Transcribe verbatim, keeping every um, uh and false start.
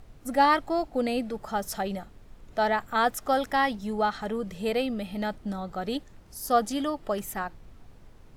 रोजगारको कुनै दुःख छैन, तर आजकलका युवाहरू धेरै मेहनत नगरी सजिलो पैसा